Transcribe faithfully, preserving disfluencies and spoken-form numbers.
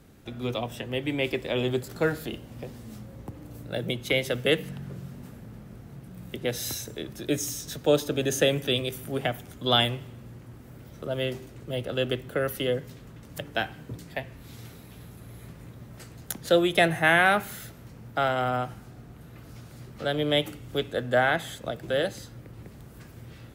A good option. Maybe make it a little bit curvy. Okay. Let me change a bit, because it, it's supposed to be the same thing if we have line. So let me make a little bit curvier, like that. Okay. So we can have, uh, let me make with a dash like this.